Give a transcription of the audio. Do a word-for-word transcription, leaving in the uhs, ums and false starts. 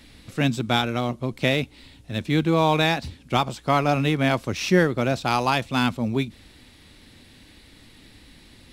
Friends about it, okay? And if you do all that, drop us a card, let an email for sure, because that's our lifeline from week